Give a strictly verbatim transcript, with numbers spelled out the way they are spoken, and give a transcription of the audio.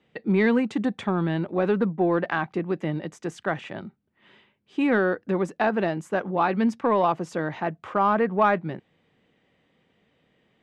merely to determine whether the board acted within its discretion. Here, there was evidence that Weidman's parole officer had prodded Weidman